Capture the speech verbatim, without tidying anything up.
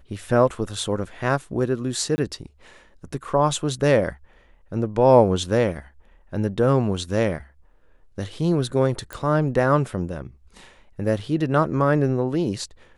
He felt with a sort of half-witted lucidity that the cross was there, and the ball was there, and the dome was there, that he was going to climb down from them, and that he did not mind in the least